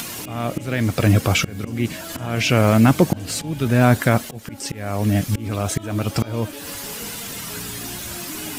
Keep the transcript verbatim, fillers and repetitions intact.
a zrejme pre ňa pašuje drogy, až napokon súd deáka oficiálne vyhlási za mŕtvého.